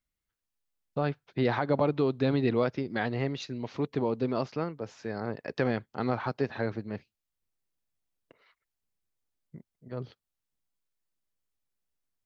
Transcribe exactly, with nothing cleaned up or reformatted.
طيب هي حاجة برضو قدامي دلوقتي، مع ان هي مش المفروض تبقى قدامي اصلا، بس يعني تمام انا حطيت حاجة في دماغي. يلا.